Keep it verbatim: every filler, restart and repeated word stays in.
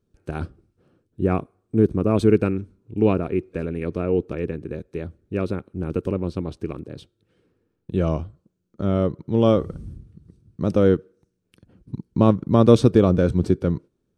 Ja nyt mä taas yritän luoda itselleni jotain uutta identiteettiä, ja sä näytät olevan samassa tilanteessa. Joo. Öö, mulla, mä, toi, mä, mä oon tuossa tilanteessa, mutta sitten